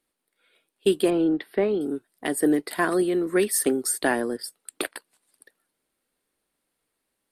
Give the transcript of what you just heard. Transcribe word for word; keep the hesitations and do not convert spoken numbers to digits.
He gained fame as an Italian racing stylist.